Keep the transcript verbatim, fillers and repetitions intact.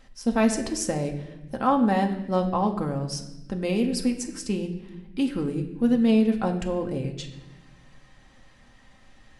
Suffice it to say that all men love all girls, the maid of sweet sixteen equally with the maid of untold age.